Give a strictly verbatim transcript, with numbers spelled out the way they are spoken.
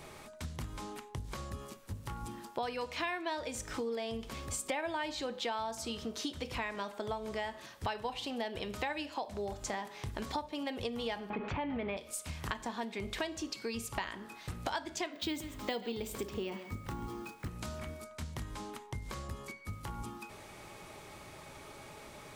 While your caramel is cooling, sterilize your jars so you can keep the caramel for longer by washing them in very hot water and popping them in the oven for ten minutes at one hundred twenty degrees fan. For other temperatures, they'll be listed here.